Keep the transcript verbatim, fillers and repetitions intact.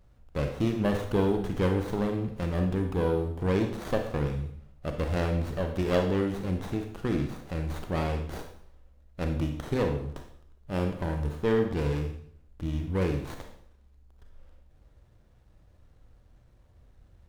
that he must go to Jerusalem and undergo great suffering at the hands of the elders and chief priests and scribes, and be killed, and on the third day be raised.